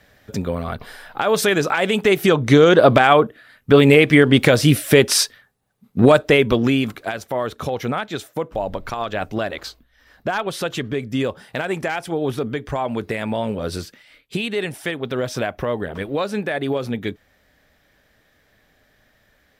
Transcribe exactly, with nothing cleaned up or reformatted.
going on. I will say this. I think they feel good about Billy Napier because he fits what they believe as far as culture, not just football, but college athletics. That was such a big deal. And I think that's what was the big problem with Dan Mullen was, is he didn't fit with the rest of that program. It wasn't that he wasn't a good